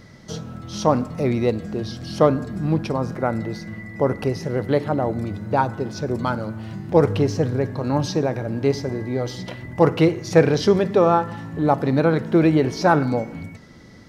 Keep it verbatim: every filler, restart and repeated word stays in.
son evidentes, son mucho más grandes, porque se refleja la humildad del ser humano, porque se reconoce la grandeza de Dios, porque se resume toda la primera lectura y el Salmo